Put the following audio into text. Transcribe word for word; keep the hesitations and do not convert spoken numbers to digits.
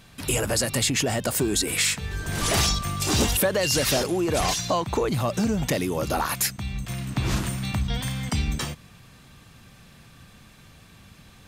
Élvezetes is lehet a főzés. Fedezze fel újra a konyha örömteli oldalát.